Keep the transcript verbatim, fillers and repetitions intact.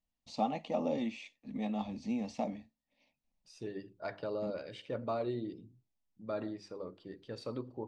Só naquelas menorzinhas, sabe? Sei, aquela, acho que é Bari, Bari, sei lá o quê, que é só do corpo.